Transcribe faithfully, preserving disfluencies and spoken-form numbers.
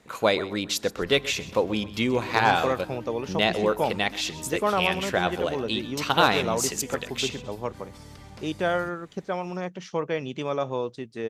quite reach the prediction, but we do have network connections that can travel at eight times his prediction. এইটার ক্ষেত্রে আমার মনে হয় একটা সরকারি নীতিমালা হওয়া উচিত যে